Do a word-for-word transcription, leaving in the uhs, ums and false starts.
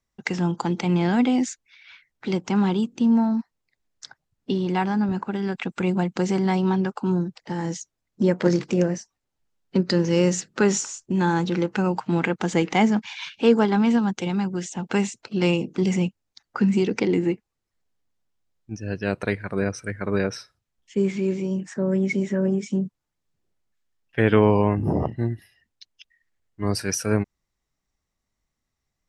que son contenedores, flete marítimo y la verdad no me acuerdo el otro, pero igual pues él ahí mandó como las diapositivas. Entonces, pues nada, yo le pego como repasadita a eso. E igual a mí esa materia me gusta, pues le, le sé, considero que le sé. Ya, ya, tryhardeas, tryhardeas. Sí, sí, sí, soy, sí, soy, sí. Pero, mm, no sé, esta